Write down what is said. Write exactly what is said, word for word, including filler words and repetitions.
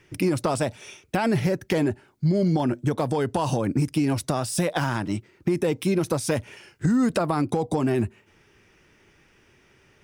Kiinnostaa se tämän hetken mummon, joka voi pahoin, niitä kiinnostaa se ääni. Niitä ei kiinnosta se hyytävän kokoinen